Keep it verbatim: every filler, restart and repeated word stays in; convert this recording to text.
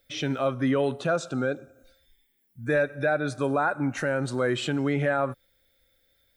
of the Old Testament, that that is the Latin translation. We have